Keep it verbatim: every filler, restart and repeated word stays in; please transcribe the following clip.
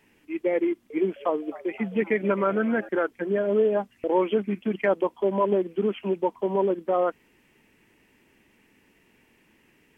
دیداری گرین ساز بکته هیچ جکێک لەمانە نەکرا تەنیا ئەوەیە ڕۆژەفی تورکیا بە کۆمەڵێک دروشم و بە کۆمەڵێک داوا